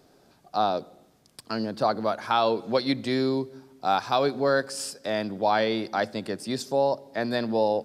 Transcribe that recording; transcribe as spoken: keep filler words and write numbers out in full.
Uh, I'm going to talk about how what you do, uh, how it works, and why I think it's useful, and then we'll